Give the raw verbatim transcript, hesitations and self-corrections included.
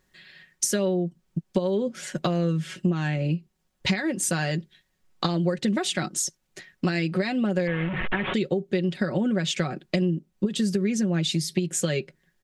So both of my parents' side um, worked in restaurants. My grandmother actually opened her own restaurant, and which is the reason why she speaks like